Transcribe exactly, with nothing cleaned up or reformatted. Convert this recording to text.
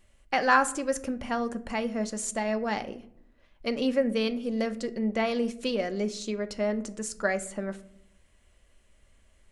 At last he was compelled to pay her to stay away, and even then he lived in daily fear lest she return to disgrace him.